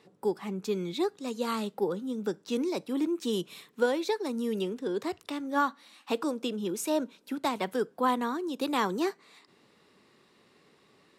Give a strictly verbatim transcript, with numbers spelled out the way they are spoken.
Cuộc hành trình rất là dài của nhân vật chính là chú lính chì với rất là nhiều những thử thách cam go. Hãy cùng tìm hiểu xem chúng ta đã vượt qua nó như thế nào nhé.